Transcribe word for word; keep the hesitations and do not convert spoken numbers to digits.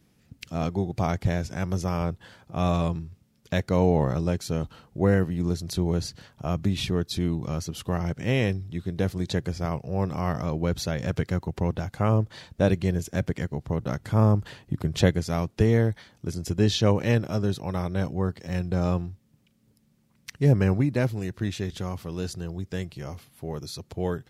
uh, Google Podcasts, Amazon, um, Echo or Alexa, wherever you listen to us. Uh, be sure to uh, subscribe, and you can definitely check us out on our uh, website, epic echo pro dot com. That again is epic echo pro dot com. You can check us out there, listen to this show and others on our network. And um, yeah, man, we definitely appreciate y'all for listening. We thank y'all for the support.